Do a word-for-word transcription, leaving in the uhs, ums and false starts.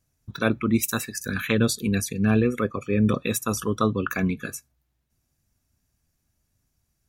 encontrar turistas extranjeros y nacionales recorriendo estas rutas volcánicas.